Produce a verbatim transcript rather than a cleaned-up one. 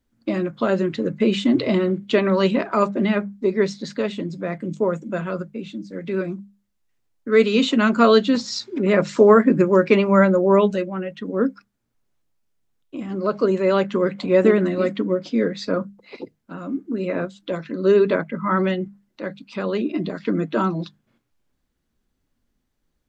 and apply them to the patient, and generally ha- often have vigorous discussions back and forth about how the patients are doing. The radiation oncologists, we have four who could work anywhere in the world they wanted to work. And luckily they like to work together and they like to work here. So um, we have Doctor Liu, Doctor Harmon, Doctor Kelly, and Doctor McDonald.